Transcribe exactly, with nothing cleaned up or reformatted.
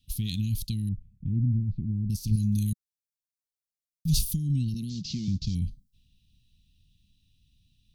Fate and After, uh, even Jurassic World is thrown in there. This formula they're all adhering to.